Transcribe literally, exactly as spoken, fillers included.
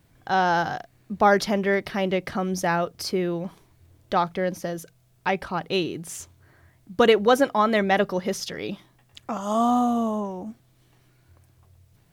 uh, bartender kind of comes out to doctor and says, I caught AIDS. But it wasn't on their medical history. Oh.